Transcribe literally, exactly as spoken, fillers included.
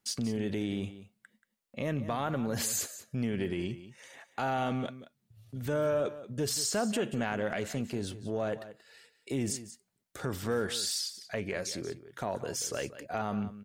nudity and bottomless nudity. Um, the the subject matter, I think, is what is perverse, I guess you would call this. Like, um,